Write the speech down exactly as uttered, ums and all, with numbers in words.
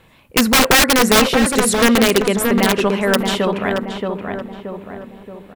is when organizations discriminate against the natural hair of children.